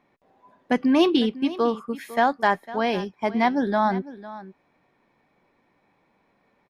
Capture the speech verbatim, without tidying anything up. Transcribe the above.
But maybe people who felt that way had never learned.